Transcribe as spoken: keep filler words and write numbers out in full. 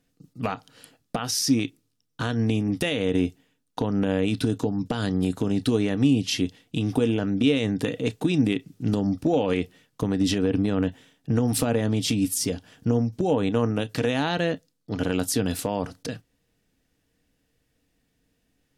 va, passi anni interi con i tuoi compagni, con i tuoi amici, in quell'ambiente, e quindi non puoi, come diceva Hermione, non fare amicizia, non puoi non creare una relazione forte.